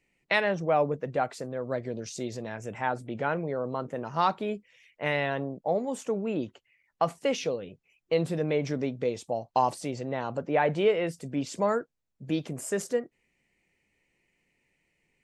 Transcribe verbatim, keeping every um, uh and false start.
and as well with the Ducks in their regular season as it has begun. We are a month into hockey and almost a week officially into the Major League Baseball offseason now. But the idea is to be smart, be consistent,